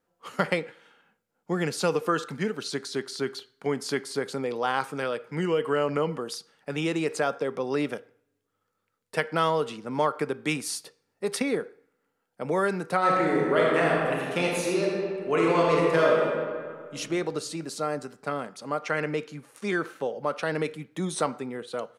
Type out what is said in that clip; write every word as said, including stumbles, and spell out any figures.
right? We're going to sell the first computer for six hundred sixty-six point six six, and they laugh and they're like, we like round numbers. And the idiots out there believe it. Technology, the mark of the beast. It's here. And we're in the time period right now. And if you can't see it, what do you want me to tell you? You should be able to see the signs of the times. I'm not trying to make you fearful. I'm not trying to make you do something yourself.